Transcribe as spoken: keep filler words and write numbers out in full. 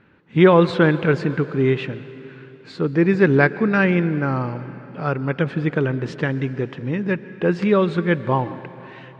he also enters into creation. So there is a lacuna in uh, our metaphysical understanding that remains, that does he also get bound?